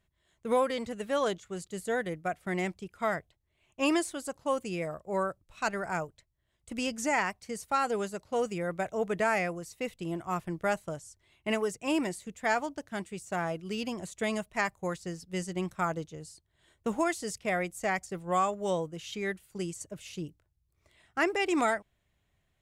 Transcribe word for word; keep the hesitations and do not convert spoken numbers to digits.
The road into the village was deserted but for an empty cart. Amos was a clothier, or potter out. To be exact, his father was a clothier, but Obadiah was fifty and often breathless, and it was Amos who traveled the countryside, leading a string of pack horses, visiting cottages. The horses carried sacks of raw wool, the sheared fleece of sheep. I'm Betty Martin.